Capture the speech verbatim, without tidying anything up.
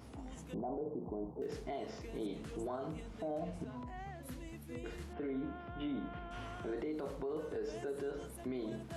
Number sequence is S eight one four six three G. The date of birth is thirtieth May